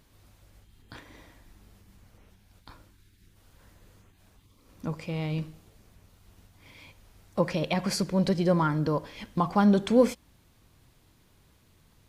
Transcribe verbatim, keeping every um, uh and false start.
Ok. Ok, e a questo punto ti domando, ma quando tuo figlio